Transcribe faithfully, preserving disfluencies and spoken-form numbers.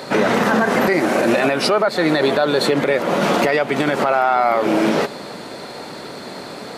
Sí, en el P S O E va a ser inevitable siempre que haya opiniones para